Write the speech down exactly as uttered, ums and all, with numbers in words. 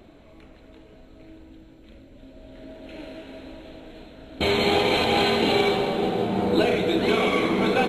Ladies and gentlemen,